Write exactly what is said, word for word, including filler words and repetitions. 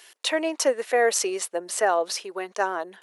Turning to the Pharisees themselves, he went on,